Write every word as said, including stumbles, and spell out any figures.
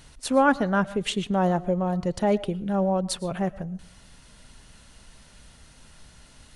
It's right enough if she's made up her mind to take him, no odds what happens.